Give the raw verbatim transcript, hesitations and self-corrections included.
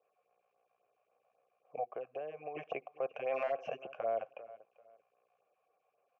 угадай мультик по тринадцать карт